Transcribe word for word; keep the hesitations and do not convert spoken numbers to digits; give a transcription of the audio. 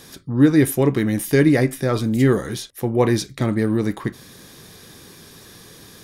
really affordably. I mean, thirty-eight thousand euros for what is going to be a really quick